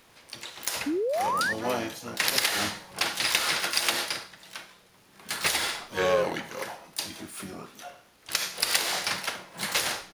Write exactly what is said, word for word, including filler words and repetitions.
I don't know why it's not clicking. There we go. You can feel it.